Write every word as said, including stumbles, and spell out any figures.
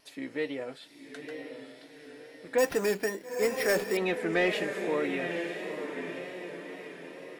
few videos. We've got some inf interesting information for you.